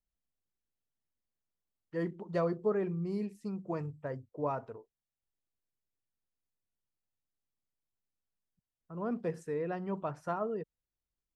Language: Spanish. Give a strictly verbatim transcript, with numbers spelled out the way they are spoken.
Ya voy, po- ya voy por el mil cincuenta y cuatro. Ah, no, empecé el año pasado.